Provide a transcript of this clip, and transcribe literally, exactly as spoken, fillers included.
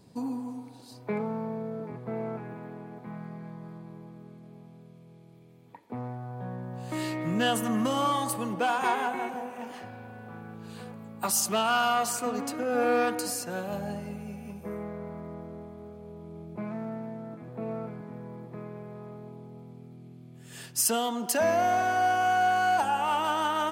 And as the months went by, our smile slowly turned to sighs. Sometimes